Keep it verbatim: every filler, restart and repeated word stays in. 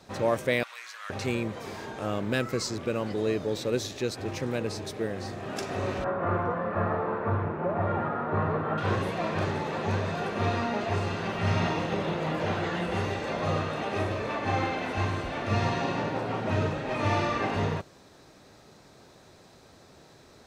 To our families and our team, um, Memphis has been unbelievable, so this is just a tremendous experience.